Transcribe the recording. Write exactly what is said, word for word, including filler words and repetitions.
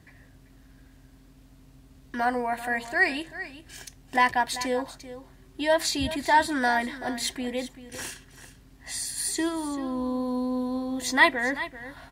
Modern Warfare three, Black Ops two, U F C two thousand nine Undisputed, Su Sniper,